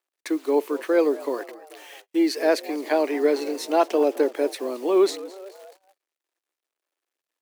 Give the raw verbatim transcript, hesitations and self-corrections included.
to Gopher Trailer Court. He's asking county residents not to let their pets run loose,